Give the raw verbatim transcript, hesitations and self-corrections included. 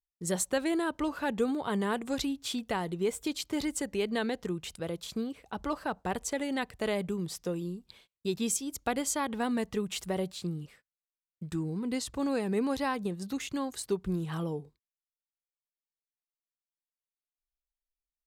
Zastavěná plocha domu a nádvoří čítá dvě stě čtyřicet jedna metrů čtverečních a plocha parcely, na které dům stojí, je tisíc padesát dva metrů čtverečních. Dům disponuje mimořádně vzdušnou vstupní halou.